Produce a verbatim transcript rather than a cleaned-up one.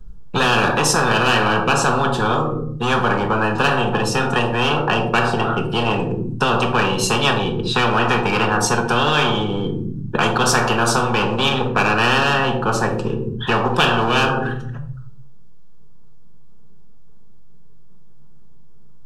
Claro, eso es verdad, igual pasa mucho, digo, porque cuando entras en impresión tres D hay páginas que tienen todo tipo de diseños y llega un momento que te quieren hacer todo y hay cosas que no son vendibles para nada y cosas que, que ocupan lugar.